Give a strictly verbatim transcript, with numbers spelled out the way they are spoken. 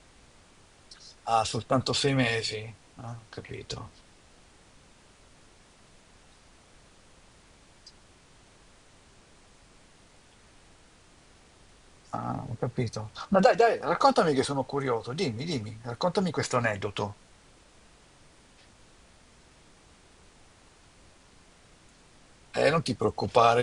Ah, soltanto sei mesi? Ah, ho capito. Ah, ho capito. Ma dai, dai, raccontami che sono curioso. Dimmi, dimmi, raccontami questo aneddoto. Eh, non ti preoccupare.